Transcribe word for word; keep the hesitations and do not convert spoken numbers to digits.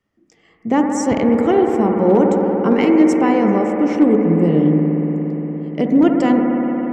dat se en Grillverbot am Engelsbeierhof beschloten willen. Et mut dann